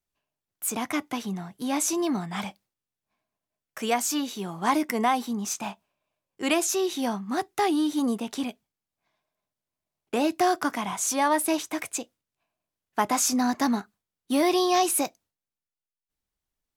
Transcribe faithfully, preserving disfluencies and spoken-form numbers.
辛かった日の癒しにもなる。悔しい日を悪くない日にして、嬉しい日をもっといい日にできる。冷凍庫から幸せ一口。私のお供、油淋アイス。